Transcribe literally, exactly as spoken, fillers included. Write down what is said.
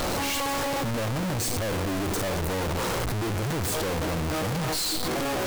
نه از پرده تقوا به در افتادن است.